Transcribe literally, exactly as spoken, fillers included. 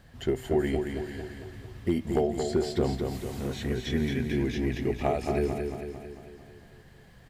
to a forty-eight volt system. So what you need to do is you need to go positive